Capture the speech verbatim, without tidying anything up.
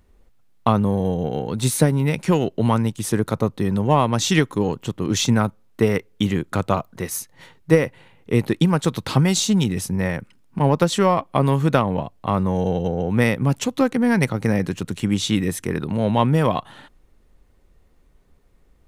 あの、実際にね、今日お招きする方というのは、まあ、視力をちょっと失っている方です。で、えっと、今ちょっと試しにですね、まあ、私はあの普段はあの目、まあ、ちょっとだけ眼鏡かけないとちょっと厳しいですけれども、まあ、目は